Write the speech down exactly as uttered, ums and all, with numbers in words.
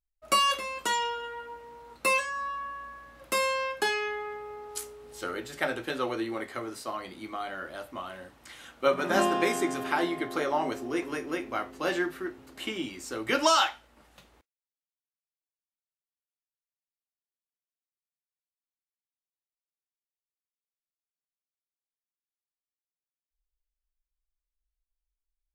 So it just kind of depends on whether you want to cover the song in E minor or F minor. But, but that's the basics of how you could play along with Lick, Lick, Lick by Pleasure P. So good luck!